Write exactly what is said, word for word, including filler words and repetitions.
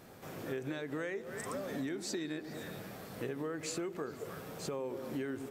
Isn't that great? You've seen it. It works super. So you're